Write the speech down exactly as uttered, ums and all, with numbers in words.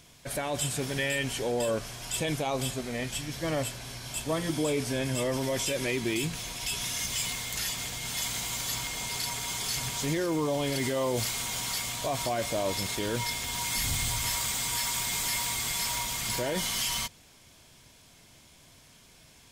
a thousandth of an inch or ten thousandths of an inch. You're just going to run your blades in, however much that may be. So here we're only going to go about five thousandths here. Okay?